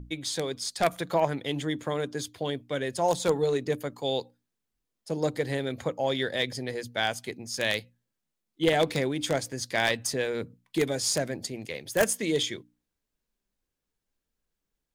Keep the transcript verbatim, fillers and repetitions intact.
so it's tough to call him injury prone at this point, but it's also really difficult to look at him and put all your eggs into his basket and say, yeah, okay, we trust this guy to give us seventeen games. That's the issue.